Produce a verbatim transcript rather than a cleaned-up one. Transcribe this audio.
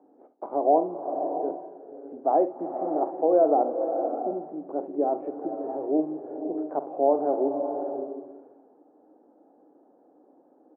Acheron, das weit bis hin nach Feuerland, um die brasilianische Küste herum, ums Kap Horn herum,